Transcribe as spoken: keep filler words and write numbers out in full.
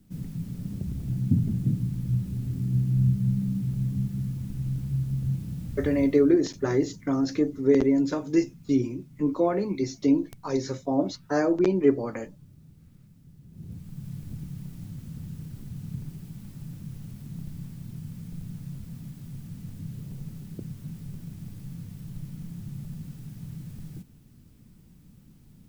Alternatively, spliced transcript variants of this gene encoding distinct isoforms have been reported.